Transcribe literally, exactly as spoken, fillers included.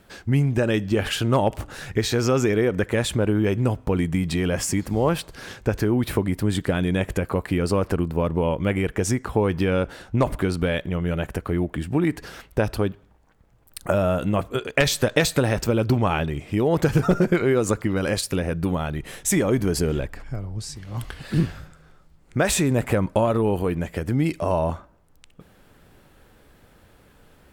minden egyes nap, és ez azért érdekes, mert ő egy nappali dé dzsé lesz itt most, tehát ő úgy fog itt muzsikálni nektek, aki az Alterudvarba megérkezik, hogy napközben nyomja nektek a jó kis bulit, tehát hogy na, este, este lehet vele dumálni, jó? Tehát ő az, akivel este lehet dumálni. Szia, üdvözöllek! Hello, szia! Mesélj nekem arról, hogy neked mi a